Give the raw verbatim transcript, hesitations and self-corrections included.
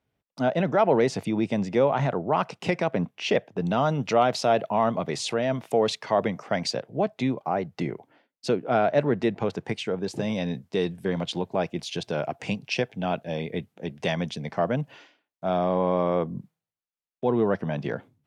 Uh, in a gravel race a few weekends ago, I had a rock kick up and chip the non-drive side arm of a SRAM Force carbon crankset. What do I do? So uh, Edward did post a picture of this thing, and it did very much look like it's just a, a paint chip, not a, a, a damage in the carbon. Uh, what do we recommend here?